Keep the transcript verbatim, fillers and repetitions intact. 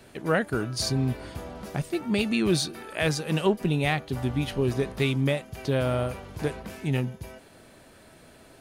Records, and I think maybe it was as an opening act of the Beach Boys that they met, uh, that, you know,